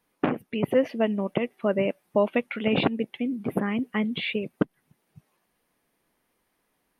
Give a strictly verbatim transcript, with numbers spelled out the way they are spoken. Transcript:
His pieces were noted for their perfect relation between design and shape.